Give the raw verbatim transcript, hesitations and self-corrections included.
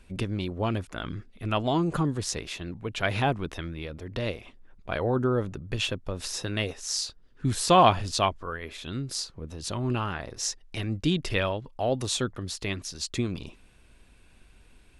give me one of them in a long conversation which I had with him the other day, by order of the Bishop of Senés, who saw his operations with his own eyes, and detailed all the circumstances to me.